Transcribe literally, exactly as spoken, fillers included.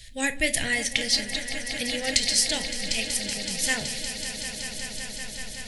Whitebeard's eyes glistened, and he wanted to stop and take some for himself.